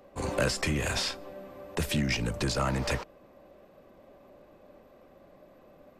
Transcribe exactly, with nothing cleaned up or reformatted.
S T S, the fusion of design and technology.